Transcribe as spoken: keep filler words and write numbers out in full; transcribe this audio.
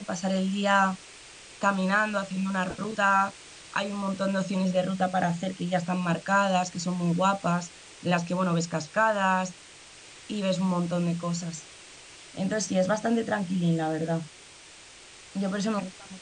pasar el día caminando, haciendo una ruta. Hay un montón de opciones de ruta para hacer que ya están marcadas, que son muy guapas, en las que, bueno, ves cascadas y ves un montón de cosas. Entonces sí, es bastante tranquilín, la verdad. Yo por eso me gusta mucho.